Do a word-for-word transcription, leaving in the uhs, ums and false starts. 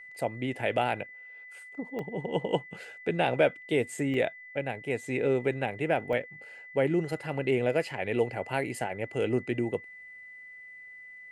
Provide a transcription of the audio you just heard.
ซอมบี้ไทยบ้านอ่ะโอ้โหเป็นหนังแบบเกรดซีอ่ะเป็นหนังเกรดซีเออเป็นหนังที่แบบวัยวัยรุ่นเขาทำกันเองแล้วก็ฉายในโรงแถวภาคอีสานเนี่ยเผลอหลุดไปดูกับ